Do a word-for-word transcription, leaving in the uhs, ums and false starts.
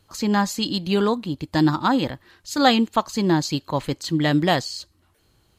vaksinasi ideologi di tanah air selain vaksinasi covid sembilan belas.